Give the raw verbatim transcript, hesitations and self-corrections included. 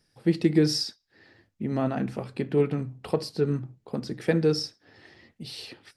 wichtig ist, wie man einfach Geduld und trotzdem konsequent ist. Ich